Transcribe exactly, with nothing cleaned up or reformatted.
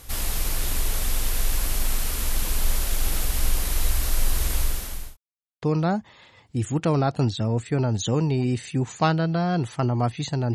Taona ivotra ao anatin'izao fiaonan'izao ny fiofanana ny fanamafisana